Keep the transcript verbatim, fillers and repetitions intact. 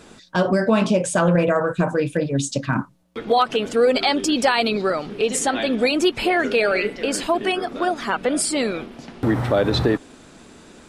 uh, we're going to accelerate our recovery for years to come. Walking through an empty dining room, it's something Randy Perigary is hoping will happen soon. We try to stay